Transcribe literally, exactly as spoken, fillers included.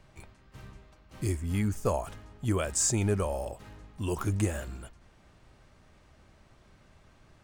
If you thought you had seen it all, look again.